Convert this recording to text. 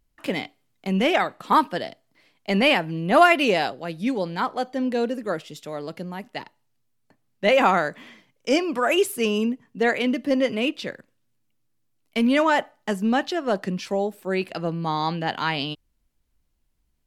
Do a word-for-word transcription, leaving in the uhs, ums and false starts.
in it, and they are confident, and they have no idea why you will not let them go to the grocery store looking like that. They are embracing their independent nature. And you know what? As much of a control freak of a mom that I am,